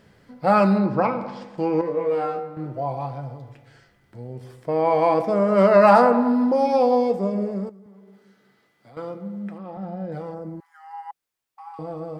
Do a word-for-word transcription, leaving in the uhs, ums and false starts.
and wrathful and wild, both father and mother, and I am yours.